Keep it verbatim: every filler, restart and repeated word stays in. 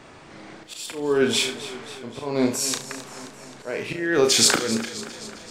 storage components right here. Let's just go ahead and